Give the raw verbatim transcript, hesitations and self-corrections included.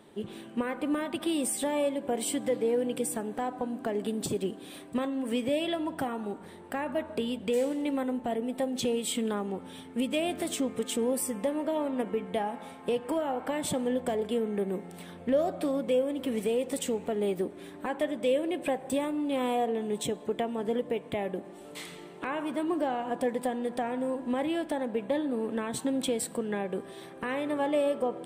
మాటిమాటికి ఇశ్రాయేలు పరిశుద్ధ దేవునికి సంతాపం కలిగించిరి. మనం విధేయులము కాము కాబట్టి దేవుణ్ణి మనం పరిమితం చేయుచున్నాము. విధేయత చూపుచు సిద్ధముగా ఉన్న బిడ్డ ఎక్కువ అవకాశములు కలిగి ఉండును. లోతు దేవునికి విధేయత చూపలేదు. అతడు దేవుని ప్రత్యామ్నాయాలను చెప్పుట మొదలుపెట్టాడు. ఆ విధముగా అతడు తన్ను తాను మరియు తన బిడ్డలను నాశనం చేసుకున్నాడు. ఆయన వలె గొప్ప